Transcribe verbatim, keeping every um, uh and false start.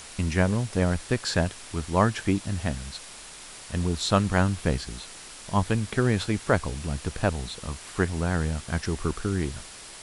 In general, they are thick-set, with large feet and hands, and with sun-browned faces, often curiously freckled like the petals of Fritillaria atropurpurea.